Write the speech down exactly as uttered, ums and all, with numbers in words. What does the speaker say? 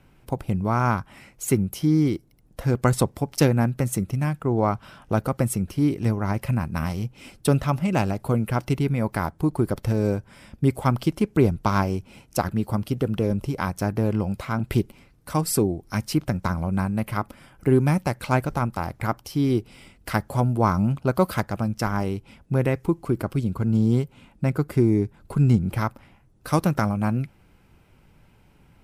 พบเห็นว่าสิ่งที่เธอประสบพบเจอนั้นเป็นสิ่งที่น่ากลัวแล้วก็เป็นสิ่งที่เลวร้ายขนาดไหนจนทำให้หลายๆคนครับที่ได้มีโอกาสพูดคุยกับเธอมีความคิดที่เปลี่ยนไปจากมีความคิดเดิมๆที่อาจจะเดินหลงทางผิดเข้าสู่อาชีพต่างๆเหล่านั้นนะครับหรือแม้แต่ใครก็ตามแต่ครับที่ขาดความหวังแล้วก็ขาดกำลังใจเมื่อได้พูดคุยกับผู้หญิงคนนี้นั่นก็คือคุณหนิงครับเขาต่างๆเหล่านั้น